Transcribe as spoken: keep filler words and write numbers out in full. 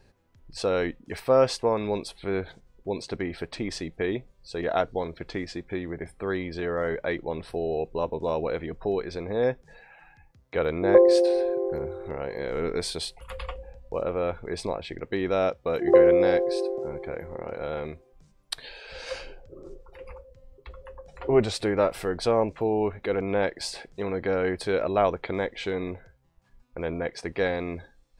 So your first one wants for wants to be for T C P, so you add one for T C P with your three zero eight one four blah blah blah, whatever your port is in here. Go to next. Uh, right, yeah, it's just whatever. It's not actually going to be that, but you go to next. Okay, right. Um, we'll just do that for example. Go to next. You want to go to allow the connection, and then next again.